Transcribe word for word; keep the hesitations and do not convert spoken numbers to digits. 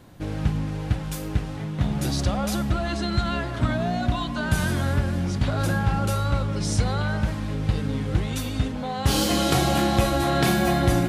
The stars are blazing like rebel diamonds cut out of the sun. Can you read my mind?